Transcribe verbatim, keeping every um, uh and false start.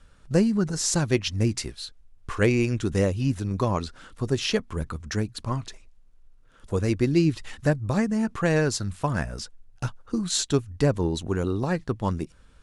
They were the savage natives, praying to their heathen gods for the shipwreck of Drake's party, for they believed that by their prayers and fires a host of devils would alight upon the